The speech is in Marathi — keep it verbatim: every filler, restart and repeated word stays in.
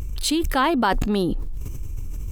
ची काय बातमी?